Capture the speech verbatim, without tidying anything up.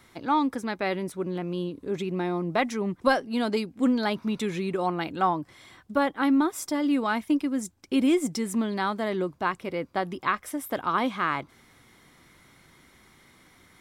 long because my parents wouldn't let me read my own bedroom. Well, you know, they wouldn't like me to read all night long. But I must tell you, I think it was it is dismal now that I look back at it, that the access that I had